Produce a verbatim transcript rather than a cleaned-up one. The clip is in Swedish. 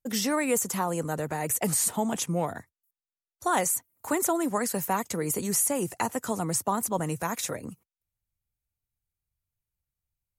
luxurious Italian leather bags, and so much more. Plus, Quince only works with factories that use safe, ethical, and responsible manufacturing.